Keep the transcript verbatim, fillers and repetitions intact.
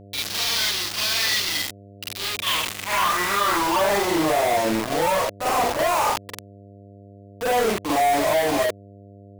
What the fuck? Thanks, man. Oh my.